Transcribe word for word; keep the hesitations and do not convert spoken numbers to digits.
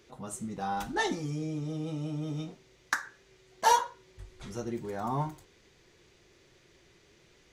고맙습니다. 나이 감사드리고요.